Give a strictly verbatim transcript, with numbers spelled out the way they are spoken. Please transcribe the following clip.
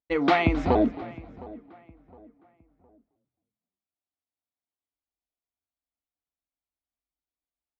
It rains.